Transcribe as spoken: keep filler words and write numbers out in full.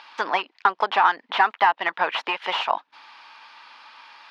Instantly, Uncle John jumped up and approached the official.